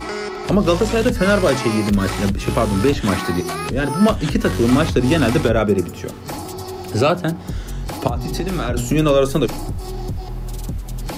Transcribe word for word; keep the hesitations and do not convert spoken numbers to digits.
Ama Galatasaray'da Fenerbahçe yedi maç, şey pardon beş maçta değil. Yani bu ma- iki takımın maçları genelde berabere bitiyor. Zaten Fatih Terim ve Ersun Yanal arasında